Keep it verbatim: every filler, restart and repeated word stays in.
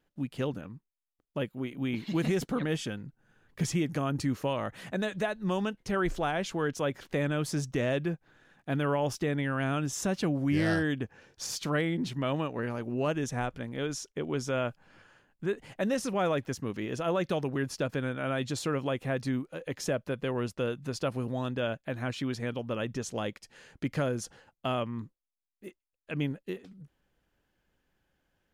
we killed him. Like we, we with his permission, because he had gone too far. And that, that momentary flash where it's like Thanos is dead and they're all standing around is such a weird, yeah. strange moment where you're like, what is happening? It was, it was, uh, th- and this is why I like this movie is I liked all the weird stuff in it. And I just sort of like had to accept that there was the, the stuff with Wanda and how she was handled that I disliked because, um, it, I mean, it,